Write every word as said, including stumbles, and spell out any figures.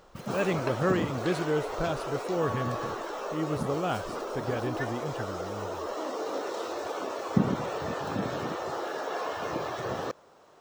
Letting the hurrying visitors pass before him, he was the last to get into the interview room.